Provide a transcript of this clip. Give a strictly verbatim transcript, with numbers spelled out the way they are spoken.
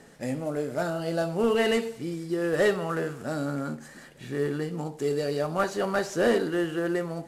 Aimons le vin et l'amour et les filles, aimons le vin. Je l'ai monté derrière moi sur ma selle, je l'ai monté.